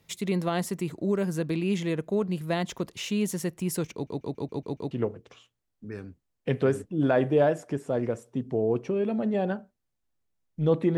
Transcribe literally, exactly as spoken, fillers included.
štiriindvajsetih urah zabeležili rekordnih več kot šestdeset tisoč kilómetros. Bien. Entonces, la idea es que salgas tipo ocho de la mañana, no tienes